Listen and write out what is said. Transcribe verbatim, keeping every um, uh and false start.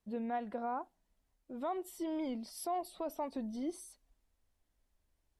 de Malgras, vingt-six mille cent soixante-dix